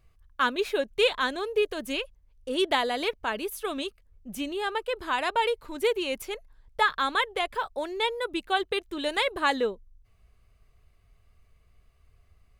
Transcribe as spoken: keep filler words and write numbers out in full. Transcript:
আমি সত্যিই আনন্দিত যে এই দালালের পারিশ্রমিক, যিনি আমাকে ভাড়া বাড়ি খুঁজে দিয়েছেন, তা আমার দেখা অন্যান্য বিকল্পের তুলনায় ভাল।